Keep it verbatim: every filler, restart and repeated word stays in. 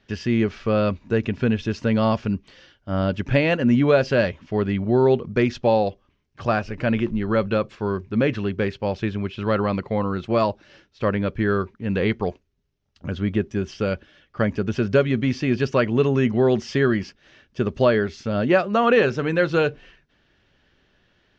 to see if uh, they can finish this thing off. And uh, Japan and the U S A for the World Baseball Classic, kind of getting you revved up for the Major League Baseball season, which is right around the corner as well, starting up here into April as we get this uh, cranked up. This says W B C is just like Little League World Series to the players. Uh, yeah, no, it is. I mean, there's a